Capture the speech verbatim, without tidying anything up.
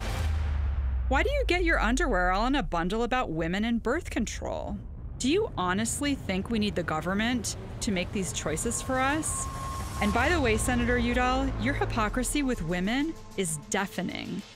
Why do you get your underwear all in a bundle about women and birth control? Do you honestly think we need the government to make these choices for us? And by the way, Senator Udall, your hypocrisy with women is deafening.